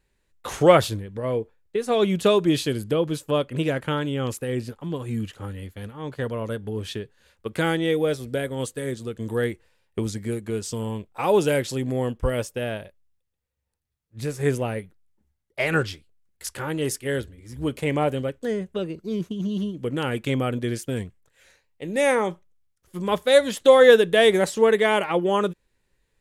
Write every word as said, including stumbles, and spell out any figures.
crushing it, bro. This whole Utopia shit is dope as fuck, and he got Kanye on stage. I'm a huge Kanye fan. I don't care about all that bullshit. But Kanye West was back on stage looking great. It was a good, good song. I was actually more impressed at just his, like, energy. Because Kanye scares me. He would have came out there and like, eh, fuck it. But nah, he came out and did his thing. And now, for my favorite story of the day, because I swear to God, I wanted...